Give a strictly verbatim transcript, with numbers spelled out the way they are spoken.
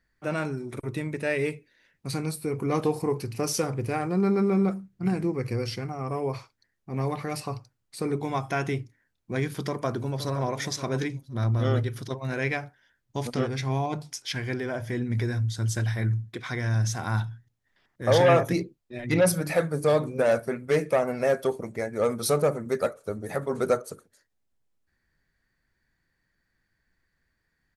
انا الروتين بتاعي ايه؟ مثلا الناس كلها تخرج تتفسح بتاع، لا لا لا لا لا، انا يا دوبك يا باشا، انا اروح. انا اول حاجه اصحى، اصلي الجمعه بتاعتي، بجيب فطار بعد الجمعه. بصراحه ما اعرفش اصحى بدري، ب- ب- مم. بجيب فطار وانا راجع. افطر يا مم. باشا واقعد شغل لي بقى فيلم كده، مسلسل حلو، جيب حاجه ساقعه، شغل هو التكييف في في ناس يعني. بتحب تقعد في البيت عن ان هي تخرج، يعني انبساطها في البيت اكتر، بيحبوا البيت اكتر.